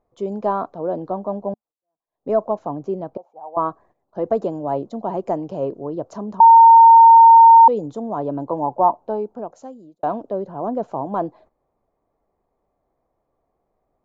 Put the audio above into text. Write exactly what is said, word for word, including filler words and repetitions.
專家討論剛剛公布美國國防戰略嘅時候話，佢不認為中國喺近期會入侵台。雖然中華人民共和國對佩洛西議長對台灣嘅訪問